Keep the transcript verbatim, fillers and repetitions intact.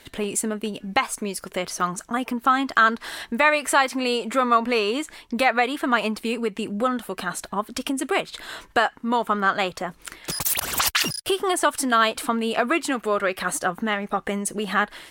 to play you some of the best musical theatre songs I can find, and very excitingly, drumroll please, get ready for my interview with the wonderful cast of Dickens Abridged, but more from that later. Kicking us off tonight from the original Broadway cast of Mary Poppins, we had